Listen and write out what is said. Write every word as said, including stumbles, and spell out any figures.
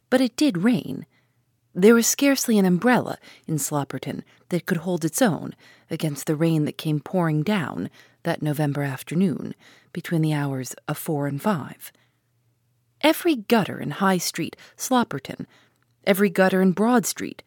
But it did rain. There was scarcely an umbrella in Slopperton that could hold its own against the rain that came pouring down that November afternoon between the hours of four and five. Every gutter in High Street, Slopperton, every gutter in Broad Street,